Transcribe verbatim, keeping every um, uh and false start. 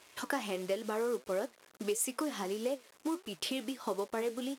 থকা হেণ্ডেলবাৰৰ ওপৰত বেছিকৈ হালিলে মোৰ পিঠিৰ বিষ হ'ব পাৰে বুলি